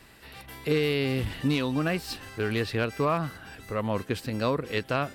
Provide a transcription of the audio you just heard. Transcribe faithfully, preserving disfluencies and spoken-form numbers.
E, ni ongo naiz, Berolia Zigartua, programa orkesten gaur, eta